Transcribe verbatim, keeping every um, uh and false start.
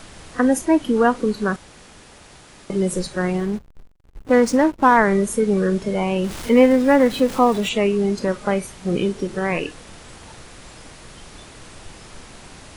"I must make you welcome to my," said Missus Graham. "There is no fire in the sitting room today, and it is rather too cold to show you into a place with an empty grate."